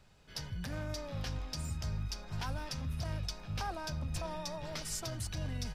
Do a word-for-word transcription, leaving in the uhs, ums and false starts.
Girls, I like them fat, I like them tall, some skinny,